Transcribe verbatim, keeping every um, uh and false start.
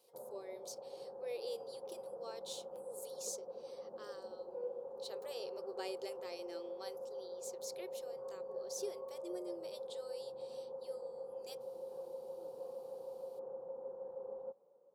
Platforms wherein you can watch movies. Um, Siyempre, magbabayad lang tayo ng monthly subscription. Tapos, yun, pwede mo nang ma-enjoy yung net